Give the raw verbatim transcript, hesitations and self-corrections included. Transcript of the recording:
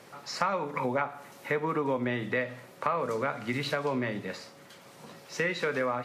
サウロがヘブル語名でパウロがギリシャ語名です。聖書では